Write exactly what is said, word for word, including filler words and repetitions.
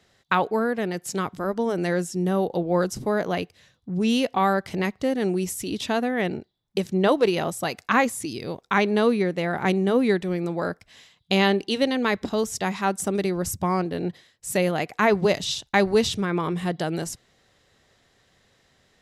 outward and it's not verbal and there's no awards for it. Like, we are connected and we see each other. And if nobody else, like, I see you, I know you're there. I know you're doing the work. And even in my post, I had somebody respond and say, like, I wish, I wish my mom had done this.